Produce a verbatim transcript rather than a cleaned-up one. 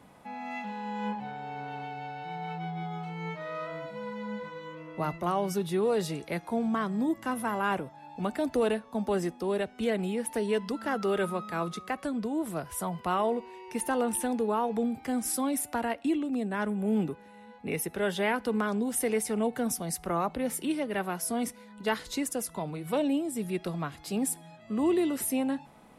O aplauso de hoje é com Manu Cavalaro, uma cantora, compositora, pianista e educadora vocal de Catanduva, São Paulo, que está lançando o álbum Canções para Iluminar o Mundo. Nesse projeto, Manu selecionou canções próprias e regravações de artistas como Ivan Lins e Vitor Martins, Lula e Lucina,